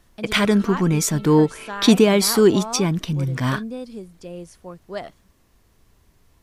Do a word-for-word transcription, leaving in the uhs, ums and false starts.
다른 부분에서도 기대할 수 있지 않겠는가?